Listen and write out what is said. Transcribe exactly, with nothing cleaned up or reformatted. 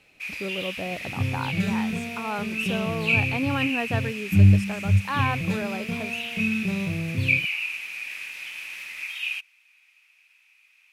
to a little bit about that. Yes. Um, so uh, anyone who has ever used like the Starbucks app or like has